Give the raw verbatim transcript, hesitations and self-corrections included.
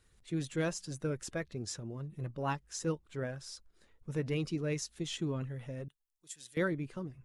She was dressed as though expecting someone, in a black silk dress, with a dainty lace fichu on her head, which was very becoming.